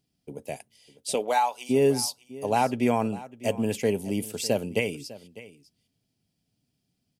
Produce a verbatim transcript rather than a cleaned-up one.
with that. So while he is allowed to be on administrative leave for seven days,